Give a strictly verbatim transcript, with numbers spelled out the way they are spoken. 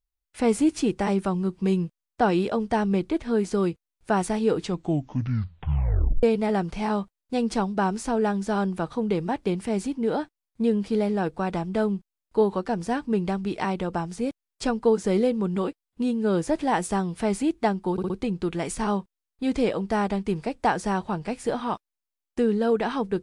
Fezit chỉ tay vào ngực mình, tỏ ý ông ta mệt đứt hơi rồi và ra hiệu cho cô cứ đi. Dana làm theo, nhanh chóng bám sau Lang John và không để mắt đến Fezit nữa, nhưng khi len lỏi qua đám đông, cô có cảm giác mình đang bị ai đó bám giết. Trong cô dấy lên một nỗi nghi ngờ rất lạ rằng Fezit đang cố tình tụt lại sau, như thể ông ta đang tìm cách tạo ra khoảng cách giữa họ. Từ lâu đã học được